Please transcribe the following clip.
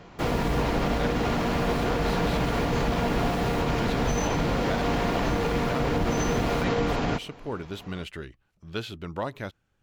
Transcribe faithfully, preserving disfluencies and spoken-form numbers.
Thank you for your support of this ministry. This has been broadcast.